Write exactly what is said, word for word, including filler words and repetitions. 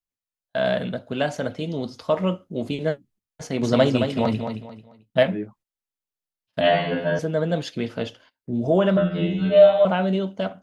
آه، انك كلها سنتين وتتخرج، وفي ناس هيبقوا زمايلي في الماضي، فاهم؟ ايوه فسنة منا مش كبير فشخ، وهو لما يقعد عامل ايه وبتاع